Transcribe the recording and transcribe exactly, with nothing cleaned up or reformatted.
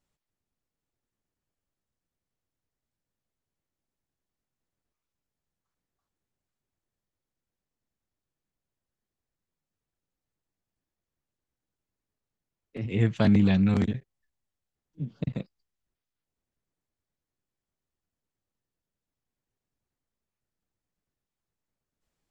Epa, ni la novia.